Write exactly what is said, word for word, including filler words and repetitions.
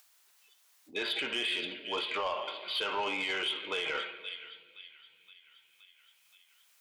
This tradition was dropped several years later.